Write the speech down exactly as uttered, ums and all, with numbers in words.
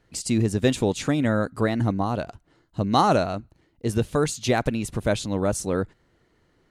to his eventual trainer, Gran Hamada. Hamada is the first Japanese professional wrestler